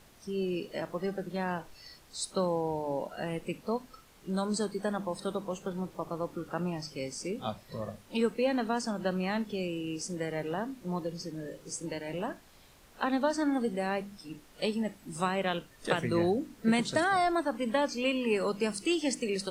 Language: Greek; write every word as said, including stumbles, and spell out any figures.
από δύο παιδιά στο ε, TikTok. Νόμιζα ότι ήταν από αυτό το απόσπασμα του Παπαδόπουλου, καμία σχέση. Α, τώρα. Οι οποίοι ανεβάσαν, ο Νταμιάν και η Σιντερέλα, η μόντερη Σιντερέλα, ανεβάσαν ένα βιντεάκι, έγινε viral και παντού. Μετά έμαθα από την Dutch Lily ότι αυτή είχε στείλει στο